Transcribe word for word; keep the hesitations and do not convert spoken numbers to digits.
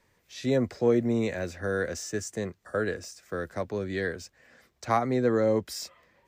She employed me as her assistant artist for a couple of years, taught me the ropes,